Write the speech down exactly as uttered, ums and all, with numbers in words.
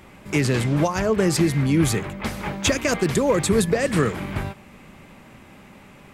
is as wild as his music. Check out the door to his bedroom.